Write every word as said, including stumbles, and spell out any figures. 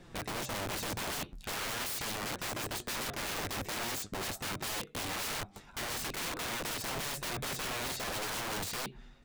bastante hermosa. Ahora sí creo que antes de esta empezar a desarrollarlo así,